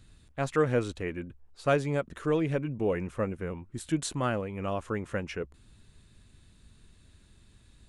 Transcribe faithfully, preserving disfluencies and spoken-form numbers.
Astro hesitated, sizing up the curly-headed boy in front of him, who stood smiling and offering friendship.